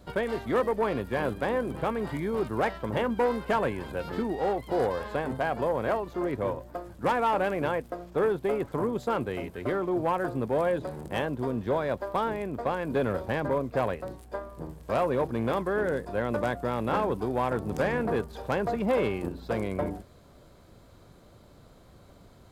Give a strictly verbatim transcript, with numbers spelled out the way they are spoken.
Famous Yerba Buena Jazz Band coming to you direct from Hambone Kelly's at two oh four San Pablo and El Cerrito. Drive out any night, Thursday through Sunday, to hear Lou Waters and the boys and to enjoy a fine, fine dinner at Hambone Kelly's. Well, the opening number there in the background now with Lou Waters and the band, it's Clancy Hayes singing